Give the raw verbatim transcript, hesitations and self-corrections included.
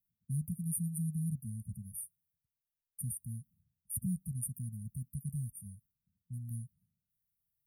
霊的な存在であるということです。そして、スピリットの世界に渡った方たちは、みんな、